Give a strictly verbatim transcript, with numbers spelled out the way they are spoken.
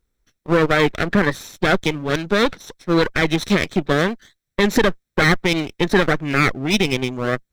where, like, I'm kind of stuck in one book, so that I just can't keep going, instead of stopping, instead of, like, not reading anymore,